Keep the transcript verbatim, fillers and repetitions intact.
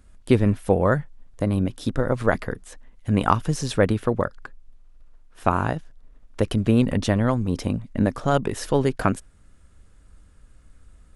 Given four, they name a keeper of records, and the office is ready for work. Five, they convene a general meeting, and the club is fully constituted.